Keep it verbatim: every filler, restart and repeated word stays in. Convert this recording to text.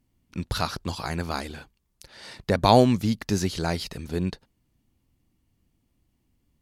in Pracht noch eine Weile. Der Baum wiegte sich leicht im Wind,